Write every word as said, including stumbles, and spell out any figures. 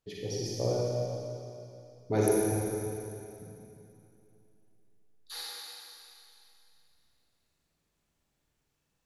Tipo essa história. Mas